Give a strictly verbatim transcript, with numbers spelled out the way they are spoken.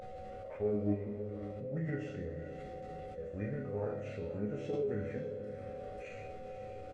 clothing, we esteem. If we neglect, so bring to salvation.